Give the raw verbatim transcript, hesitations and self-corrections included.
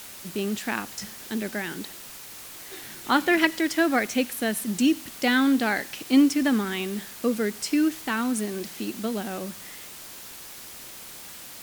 being trapped underground. Author Hector Tobar takes us deep down dark into the mine, over two thousand feet below,